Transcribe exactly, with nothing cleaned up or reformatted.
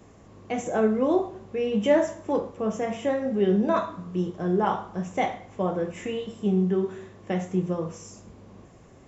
as a rule religious foot procession will not be allowed except for the three Hindu festivals